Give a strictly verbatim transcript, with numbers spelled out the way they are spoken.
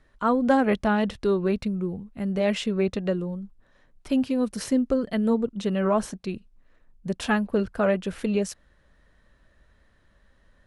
Auda retired to a waiting room, and there she waited alone, thinking of the simple and noble generosity, the tranquil courage of Phileas.